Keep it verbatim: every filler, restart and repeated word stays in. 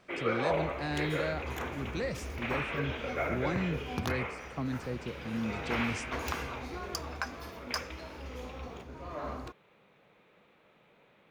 to eleven, and uh, we're blessed. We go from one great commentator and journalist